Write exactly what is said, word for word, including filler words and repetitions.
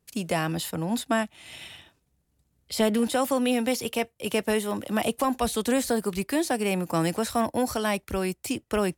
die dames van ons. Maar zij doen zoveel meer hun best. Ik heb, ik heb heus wel, maar ik kwam pas tot rust dat ik op die kunstacademie kwam. Ik was gewoon een ongelijk projectiel,